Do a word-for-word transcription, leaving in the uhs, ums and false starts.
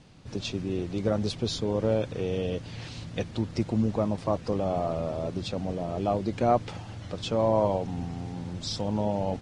Di, di grande spessore e, e tutti comunque hanno fatto la, diciamo, la, l'Audi Cup, perciò mh, sono